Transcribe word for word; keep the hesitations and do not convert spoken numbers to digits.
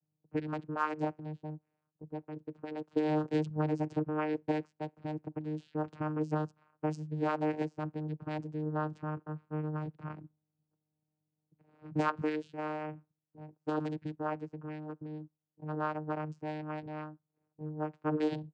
The difference between the two is what is a temporary fix that tends to produce short-term results versus the other is something you plan to do long-term or for a lifetime. I'm not pretty sure that so many people are disagreeing with me in a lot of what I'm saying right now. It worked for me.